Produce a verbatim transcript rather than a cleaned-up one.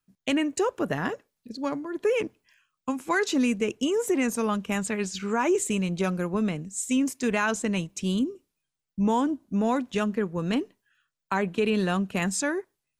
And on top of that, there's one more thing. Unfortunately, the incidence of lung cancer is rising in younger women. Since two thousand eighteen, more, more younger women are getting lung cancer